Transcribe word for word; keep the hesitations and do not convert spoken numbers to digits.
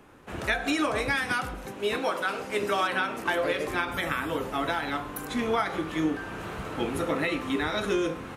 แอปนี้โหลดง่ายๆครับมีทั้งหมดทั้ง Android ทั้ง ไอ โอ เอส ครับไปหาโหลดเอาได้ครับชื่อว่า คิว คิว ผมสะกดให้อีกทีนะก็คือ